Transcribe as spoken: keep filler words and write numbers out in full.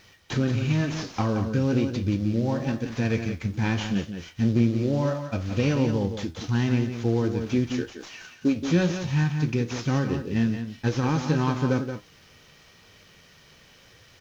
to enhance our ability to be more empathetic and compassionate and be more available to planning for the future. We just have to get started. And as Austin offered up